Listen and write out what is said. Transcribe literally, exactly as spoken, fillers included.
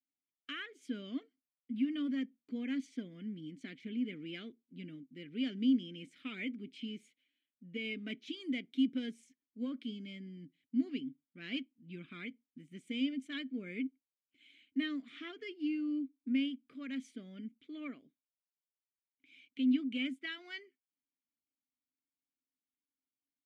Also, you know that corazon means actually the real, you know, the real meaning is heart, which is the machine that keeps us walking and moving, right? Your heart is the same exact word. Now, how do you make corazon plural? Can you guess that one?